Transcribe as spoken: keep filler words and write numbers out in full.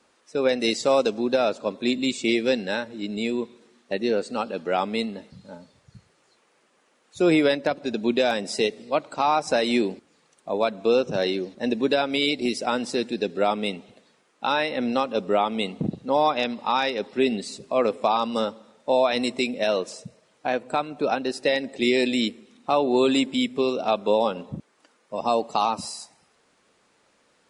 So when they saw the Buddha was completely shaven, uh, he knew that it was not a Brahmin. Uh. So he went up to the Buddha and said, "What caste are you? Or what birth are you?" And the Buddha made his answer to the Brahmin, "I am not a Brahmin, nor am I a prince or a farmer or anything else. I have come to understand clearly how worldly people are born, or how castes